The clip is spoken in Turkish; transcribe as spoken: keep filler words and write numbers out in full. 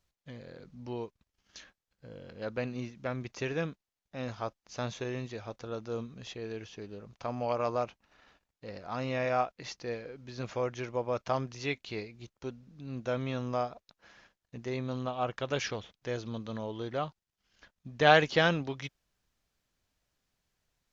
Ee, bu e, ya ben iz- ben bitirdim. En hat sen söyleyince hatırladığım şeyleri söylüyorum. Tam o aralar e, Anya'ya işte bizim Forger baba tam diyecek ki git bu Damien'la Damon'la arkadaş ol, Desmond'un oğluyla. Derken bu git